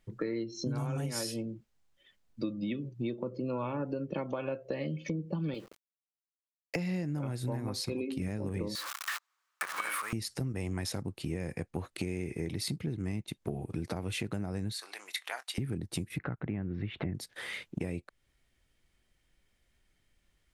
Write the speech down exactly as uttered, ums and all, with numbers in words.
Porque senão a Mas... linhagem do Dio ia continuar dando trabalho até infinitamente. É, não, mas o negócio sabe o que é, Luiz? Foi isso também, mas sabe o que é? É porque ele simplesmente, pô, ele tava chegando além do seu limite criativo, ele tinha que ficar criando os stands. E aí